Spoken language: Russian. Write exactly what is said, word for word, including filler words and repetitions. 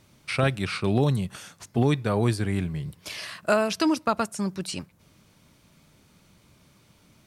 Шаги, Шелони, вплоть до озера Ильмень. Что может попасться на пути?